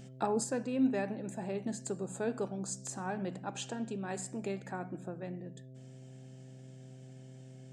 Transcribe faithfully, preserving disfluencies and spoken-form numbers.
Außerdem werden im Verhältnis zur Bevölkerungszahl mit Abstand die meisten Geldkarten verwendet.